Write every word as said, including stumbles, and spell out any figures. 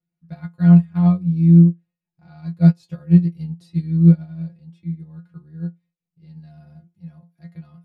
background, how you uh, got started into uh, into your career in uh, you know economic